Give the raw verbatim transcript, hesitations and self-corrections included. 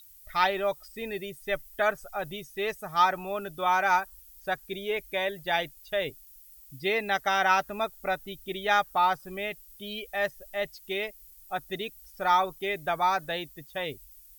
Thyroxine receptors अधिशेष hormone द्वारा सक्रिय कयल जाइत छै, जे नकारात्मक प्रतिक्रिया पाशमे टीएसएच के अतिरिक्त स्रावके दबा दैत छै।